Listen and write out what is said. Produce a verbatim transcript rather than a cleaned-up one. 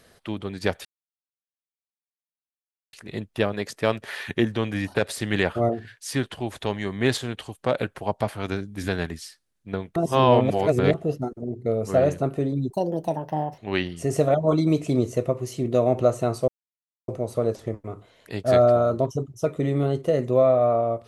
dans des articles internes, externes, elle donne des étapes similaires. Ouais. Si elle trouve, tant mieux, mais si elle ne trouve pas, elle ne pourra pas faire de- des analyses. Donc, Ah, c'est oh, vrai, moi, je mon reste bien ref- que ça. Donc, euh, ça oui, reste un peu limité. C'est limité, donc, euh, oui, c'est c'est vraiment limite, limite. C'est pas possible de remplacer un cent pour cent l'être humain. Euh, exactement. donc, c'est pour ça que l'humanité, elle doit